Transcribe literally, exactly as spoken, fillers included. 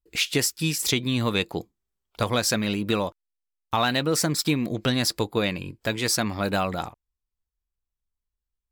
Štěstí středního věku. Tohle se mi líbilo, ale nebyl jsem s tím úplně spokojený, takže jsem hledal dál.